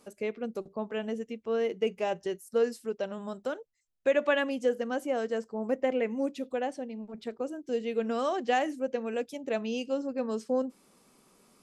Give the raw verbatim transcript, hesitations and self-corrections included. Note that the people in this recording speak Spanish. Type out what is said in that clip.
que de pronto compran ese tipo de, de gadgets lo disfrutan un montón, pero para mí ya es demasiado, ya es como meterle mucho corazón y mucha cosa, entonces yo digo, no, ya disfrutémoslo aquí entre amigos, juguemos juntos,